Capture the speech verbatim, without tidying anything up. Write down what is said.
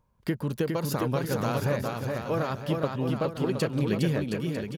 کہ کرتے پر سانبر کا داغ ہے اور آپ کی پتلون پر تھوڑی چٹنی لگی ہے.